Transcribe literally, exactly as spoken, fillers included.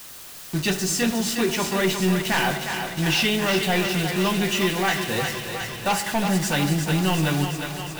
With just a simple switch operation in the cab, the machine rotation is longitudinal axis, thus compensating for non-level